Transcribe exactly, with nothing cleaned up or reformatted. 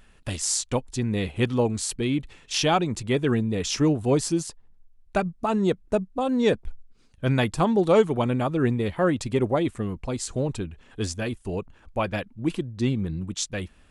They stopped in their headlong speed, shouting together in their shrill voices, "The Bunyip! The Bunyip!" And they tumbled over one another in their hurry to get away from a place haunted, as they thought, by that wicked demon which they